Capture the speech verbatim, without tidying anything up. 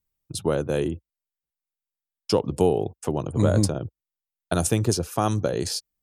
is where they drop the ball, for want of a better mm-hmm. term. And I think as a fan base,